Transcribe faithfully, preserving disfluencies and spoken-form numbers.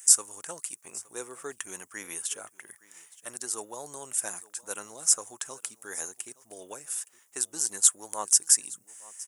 of hotel keeping we have referred to in a previous chapter, and it is a well-known fact that unless a hotel keeper has a capable wife, his business will not succeed.